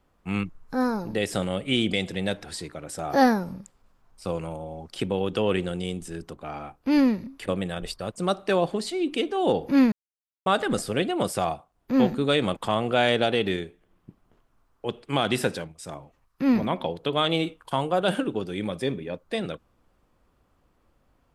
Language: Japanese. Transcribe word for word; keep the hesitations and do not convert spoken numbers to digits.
うん。うん。で、その、いいイベントになってほしいからさ、うん。その、希望通りの人数とか、うん。興味のある人集まってはほしいけど、うん。まあでもそれでもさ、うん。僕が今考えられる、お、まあリサちゃんもさ、うん。もうなんかお互いに考えられることを今全部やってんだ。